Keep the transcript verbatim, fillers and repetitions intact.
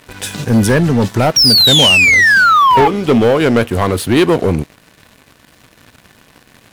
In Sendung und Platt mit Remo Andres. Und morgen mit Johannes Weber und